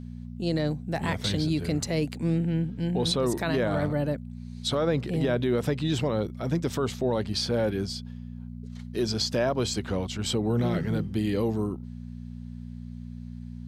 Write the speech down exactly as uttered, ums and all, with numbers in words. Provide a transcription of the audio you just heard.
you know, the yeah, action you can take. Mm-hmm, mm-hmm. Well, so, That's kind of yeah. how I read it. So I think, yeah. yeah, I do. I think you just want to, I think the first four, like you said, is is establish the culture. So we're not mm-hmm. going to be over